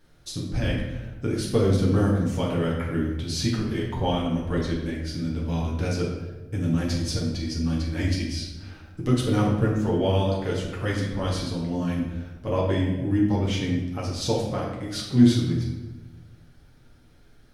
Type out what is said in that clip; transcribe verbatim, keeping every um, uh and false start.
Peg that exposed American fighter aircrew to secretly acquired and operated MiGs in the Nevada desert in the nineteen seventies and nineteen eighties. The book's been out of print for a while, it goes for crazy prices online, but I'll be republishing as a softback exclusively